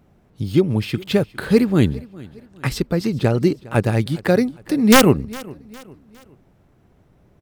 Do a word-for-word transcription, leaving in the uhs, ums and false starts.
یہ مشک چھےٚ کھرۍوٕنۍ! اسہ پزِ جلدی ادایگی کرٕنۍ تہٕ نیرُن۔